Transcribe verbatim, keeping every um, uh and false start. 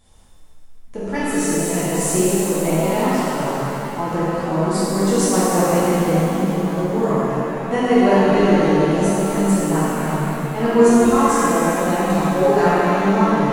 The princesses had received what they had asked for. All their clothes were just like what they had been in the world. Then they wept bitterly because the prince had not come, and it was impossible for them to hold out any longer.